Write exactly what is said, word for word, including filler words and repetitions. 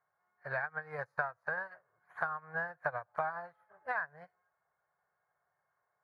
العملية الثالثة ثامنة ثلاثة عشر يعني